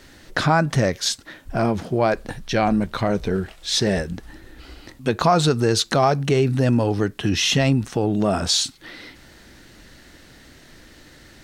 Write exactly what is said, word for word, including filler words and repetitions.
context of what John MacArthur said. Because of this, God gave them over to shameful lust.